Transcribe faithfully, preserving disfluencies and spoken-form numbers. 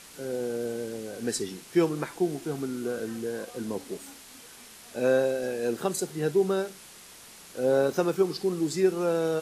مساجين، فيهم المحكوم وفيهم الموقوف. الخمسه في هذوما ثم فيهم شكون الوزير